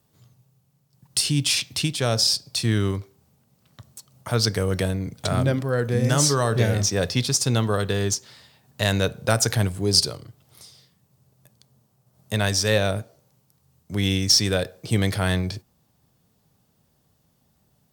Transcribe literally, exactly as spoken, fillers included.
teach teach us to, how does it go again? To um, number our days. Number our days, yeah. yeah. Teach us to number our days, and that that's a kind of wisdom. In Isaiah, we see that humankind